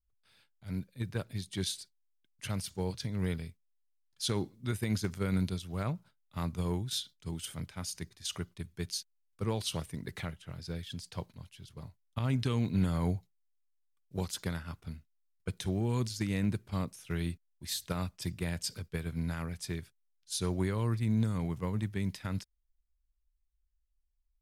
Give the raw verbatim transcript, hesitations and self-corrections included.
And it, that is just transporting, really. So the things that Vernon does well are those, those fantastic descriptive bits, but also I think the characterization's top-notch as well. I don't know what's going to happen, but towards the end of part three, we start to get a bit of narrative. So we already know, we've already been tantalized